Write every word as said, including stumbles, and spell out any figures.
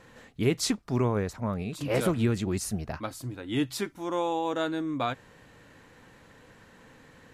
예측 불허의 상황이 계속 이어지고 있습니다. 맞습니다. 예측 불허라는 말